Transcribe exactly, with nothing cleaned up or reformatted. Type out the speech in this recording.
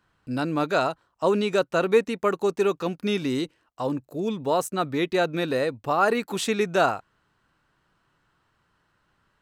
ನನ್ ಮಗ ಅವ್ನೀಗ ತರ್ಬೇತಿ ಪಡ್ಕೊತಿರೋ ಕಂಪ್ನಿಲಿ ಅವ್ನ್ ಕೂಲ್ ಬಾಸ್ನ ಭೇಟಿಯಾದ್ಮೇಲೆ ಭಾರಿ ಖುಷಿಲಿದ್ದ.